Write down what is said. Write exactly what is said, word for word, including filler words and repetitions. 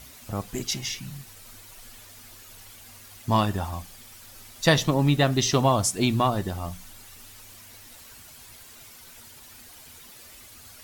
را بچشیم. مائده ها، چشم امیدم به شماست ای مائده ها.